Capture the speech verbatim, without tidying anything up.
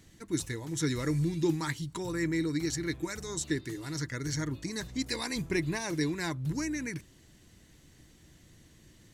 Pues te vamos a llevar a un mundo mágico de melodías y recuerdos que te van a sacar de esa rutina y te van a impregnar de una buena energía.